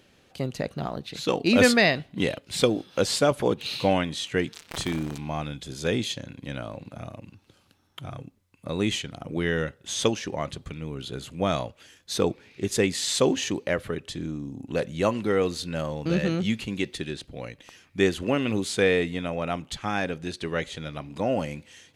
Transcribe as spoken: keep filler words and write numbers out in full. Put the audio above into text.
in technology. So even as, men. Yeah. So except for going straight to monetization, you know, um, uh, Alicia and I, we're social entrepreneurs as well. So it's a social effort to let young girls know that mm-hmm. you can get to this point. There's women who say, you know what, I'm tired of this direction that I'm going.